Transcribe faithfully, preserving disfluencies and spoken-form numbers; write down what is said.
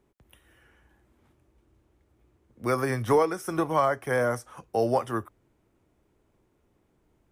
Whether you enjoy listening to podcasts or want to record